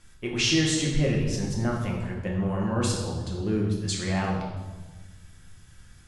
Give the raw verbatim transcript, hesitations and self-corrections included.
It was sheer stupidity, since nothing could have been more merciful than to lose this reality.